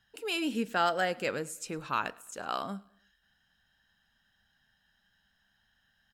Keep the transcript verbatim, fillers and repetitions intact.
I think maybe he felt like it was too hot still.